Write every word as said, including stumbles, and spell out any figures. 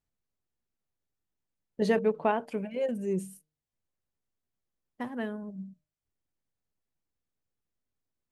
Você já viu quatro vezes? Caramba.